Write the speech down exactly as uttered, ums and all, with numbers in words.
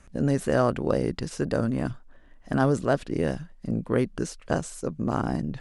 Then they sailed away to Sidonia, and I was left here in great distress of mind.